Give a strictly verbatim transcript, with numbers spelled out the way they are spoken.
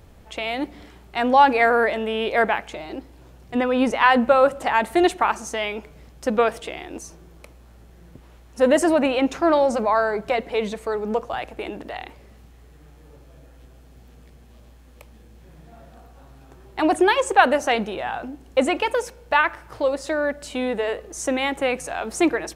chain and log error in the airback chain. And then we use add both to add finish processing to both chains. So this is what the internals of our get page deferred would look like at the end of the day. And what's nice about this idea is it gets us back closer to the semantics of synchronous